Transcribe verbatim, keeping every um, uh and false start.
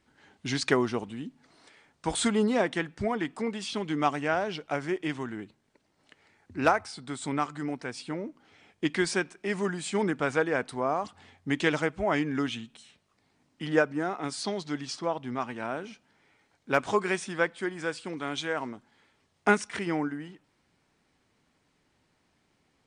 jusqu'à aujourd'hui, pour souligner à quel point les conditions du mariage avaient évolué. L'axe de son argumentation est que cette évolution n'est pas aléatoire, mais qu'elle répond à une logique. Il y a bien un sens de l'histoire du mariage, la progressive actualisation d'un germe inscrit en lui